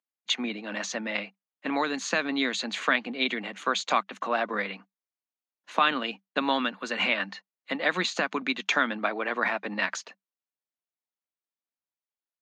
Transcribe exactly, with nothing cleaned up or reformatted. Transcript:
meeting on S M A, and more than seven years since Frank and Adrian had first talked of collaborating. Finally, the moment was at hand, and every step would be determined by whatever happened next.